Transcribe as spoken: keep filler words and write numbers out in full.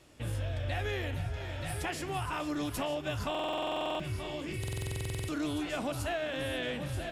ببین چشم و ابرو تو بخواه روی حسین